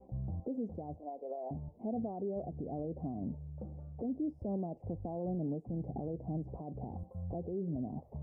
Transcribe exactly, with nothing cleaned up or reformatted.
This is Jasmine Aguilera, Head of Audio at the L A Times. Thank you so much for following and listening to L A Times podcasts, like Asian Enough.